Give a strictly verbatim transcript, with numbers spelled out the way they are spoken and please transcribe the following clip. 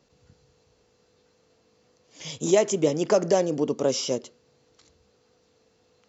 я тебя никогда не буду прощать